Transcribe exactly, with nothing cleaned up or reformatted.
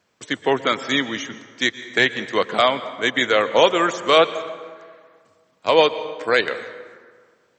The most important thing we should take, take into account, maybe there are others, but how about prayer?